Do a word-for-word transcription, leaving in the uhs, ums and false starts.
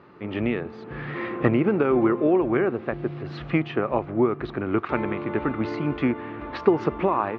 engineers. And even though we're all aware of the fact that this future of work is going to look fundamentally different, we seem to still supply